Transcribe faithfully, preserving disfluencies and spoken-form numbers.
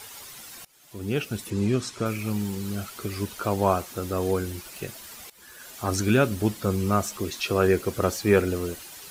Внешность у нее, скажем, мягко жутковата довольно-таки, а взгляд будто насквозь человека просверливает.